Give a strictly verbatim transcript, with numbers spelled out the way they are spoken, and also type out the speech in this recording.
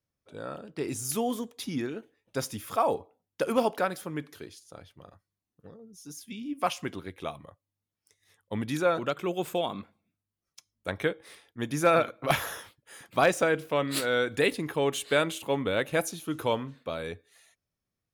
Ja, der ist so subtil, dass die Frau da überhaupt gar nichts von mitkriegt, sag ich mal. Ja, das ist wie Waschmittelreklame. Und mit dieser Oder Chloroform. Danke. Mit dieser Weisheit von äh, Dating-Coach Bernd Stromberg. Herzlich willkommen bei